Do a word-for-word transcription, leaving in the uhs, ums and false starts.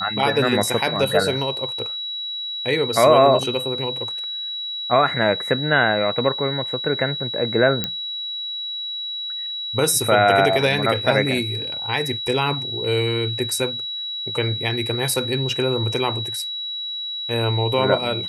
بعد عندنا ماتشات الانسحاب ده خسر مؤجلة. نقط اكتر. ايوه اه بس بعد اه الماتش ده خسر نقط اكتر. اه احنا كسبنا يعتبر كل الماتشات اللي كانت متأجلة لنا. بس فانت كده كده يعني كان فالمنافسة رجعت. الاهلي عادي بتلعب وبتكسب. وكان يعني كان هيحصل ايه المشكله لما تلعب وتكسب؟ آه، موضوع لا، بقى